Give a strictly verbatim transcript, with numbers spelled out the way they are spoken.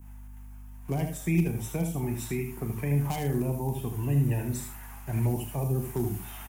Flaxseed and sesame seed contain higher levels of lignans than most other foods.